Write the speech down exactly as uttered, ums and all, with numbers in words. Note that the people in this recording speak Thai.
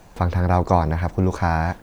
ฟังทางเราก่อนนะครับคุณลูกค้า